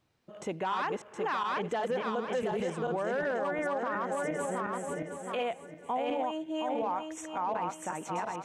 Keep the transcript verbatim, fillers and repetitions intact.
to God, to God. It doesn't look to his word or his promises. It only walks by sight.